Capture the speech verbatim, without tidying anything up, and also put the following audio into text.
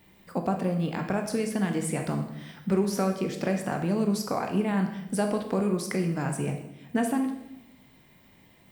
opatrení a pracuje sa na desiatom. Brusel tiež trestá Bielorusko a Irán za podporu ruskej invázie. Na samite